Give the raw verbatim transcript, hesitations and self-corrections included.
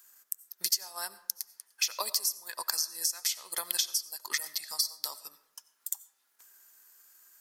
Widziałem, że ojciec mój okazuje zawsze ogromny szacunek urzędnikom sądowym.